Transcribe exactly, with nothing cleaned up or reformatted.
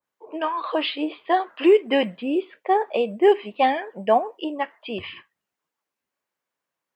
On enregistre plus de disques et devient donc inactif.